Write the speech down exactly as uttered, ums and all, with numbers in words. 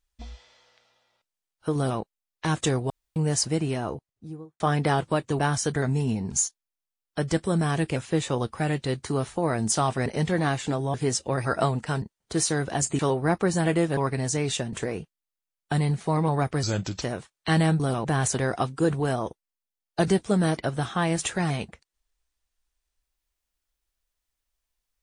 Hello. After watching this video, you will find out what the ambassador means. A diplomatic official accredited to a foreign sovereign international of his or her own country, to serve as the full representative organization tree. An informal representative, an ambassador of goodwill. A diplomat of the highest rank.